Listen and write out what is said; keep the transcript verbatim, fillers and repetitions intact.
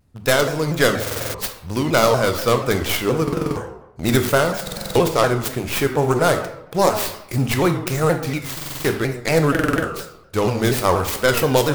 Dazzling gemstones. Blue Nile has something surely. Need it fast? Most items can ship overnight. Plus, enjoy guaranteed shipping and returns. Don't miss our special Mother's